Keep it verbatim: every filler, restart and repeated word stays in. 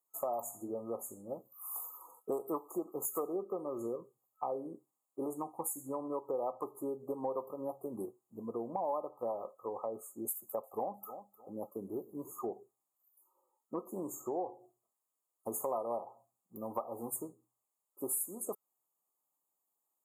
fácil, digamos assim, né? Eu, eu, eu estourei o tornozelo, aí eles não conseguiam me operar porque demorou para me atender. Demorou uma hora para o raio-x ficar pronto para me atender e inchou. No que inchou, eles falaram, olha, não vai, a gente precisa